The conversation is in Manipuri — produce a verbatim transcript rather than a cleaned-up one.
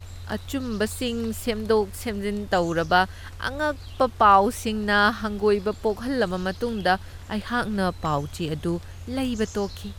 ꯑꯆꯨꯝꯕꯁꯤꯡ ꯁꯦꯝꯗꯣꯛ ꯁꯦꯝꯖꯤꯟ ꯇꯧꯔꯕ ꯑꯉꯛꯄ ꯄꯥꯎꯁꯤꯡꯅ ꯍꯪꯒꯣꯏꯕ ꯄꯣꯛꯍꯜꯂꯕ ꯃꯇꯨꯡꯗ ꯑꯩꯍꯥꯛꯅ ꯄꯥꯎ ꯆꯦ ꯑꯗꯨ ꯂꯩꯕ ꯇꯣꯛꯈꯤ ꯫